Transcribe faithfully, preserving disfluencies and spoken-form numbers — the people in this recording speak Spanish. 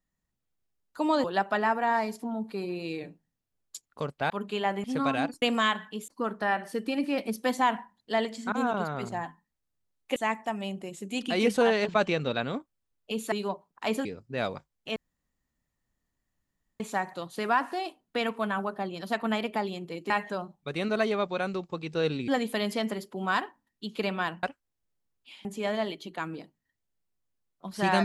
Como de- la palabra es como que, ¿Cortar? porque la de no, no ¿Separar? es cremar, es cortar, se tiene que espesar, la leche se tiene que Ah, espesar. Exactamente, se tiene que ahí eso cremar es también. batiéndola, ¿no? Esa, digo, a eso, De agua. exacto, se bate, pero con agua caliente, o sea, con aire caliente. Exacto. Batiéndola y evaporando un poquito del líquido. La diferencia entre espumar y cremar. La densidad de la leche cambia. O Sí, sea,